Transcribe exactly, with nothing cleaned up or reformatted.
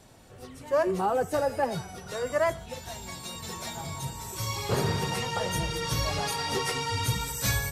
चल माल अच्छा लगता है, चल जरा।